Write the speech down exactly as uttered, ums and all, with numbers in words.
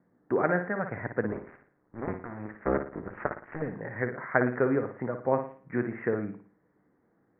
To understand what can happen next, we need to refer to the structure and hierarchy of Singapore's judiciary.